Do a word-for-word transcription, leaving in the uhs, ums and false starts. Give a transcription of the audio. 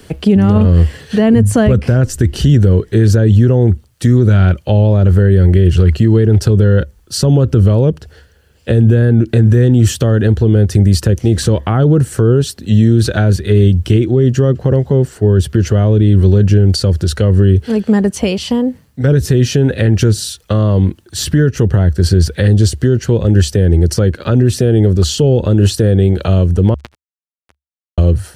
you know, no. then it's like. But that's the key, though, is that you don't do that all at a very young age. Like you wait until they're somewhat developed, and then and then you start implementing these techniques. So I would first use as a gateway drug, quote unquote, for spirituality, religion, self-discovery. Like meditation? Meditation and just um, spiritual practices and just spiritual understanding. It's like understanding of the soul, understanding of the mind, of